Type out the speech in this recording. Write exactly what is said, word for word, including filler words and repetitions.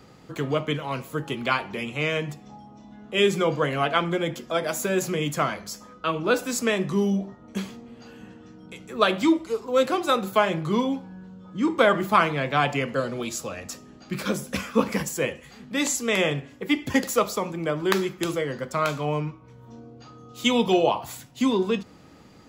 freaking weapon on freaking goddamn hand. It is no brainer. Like, I'm gonna, like I said this many times, unless this man Goo, like, you, when it comes down to fighting Goo, you better be fighting a goddamn barren wasteland. Because, like I said, this man, if he picks up something that literally feels like a katana going, he will go off. He will literally